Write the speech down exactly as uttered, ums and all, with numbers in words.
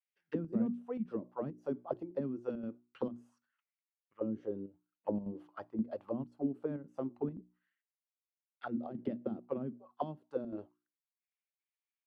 There was the odd free drop, right? So I think there was a plus version of, I think, Advanced Warfare at some point, and I get that. But I, after